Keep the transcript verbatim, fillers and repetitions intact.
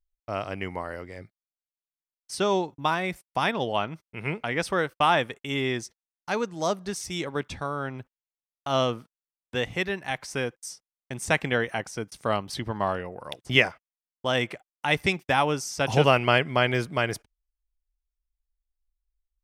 uh, a new Mario game. So my final one, mm-hmm. I guess we're at five, is I would love to see a return of the hidden exits and secondary exits from Super Mario World. Yeah. Like, I think that was such Hold a... Hold on, mine, mine is mine is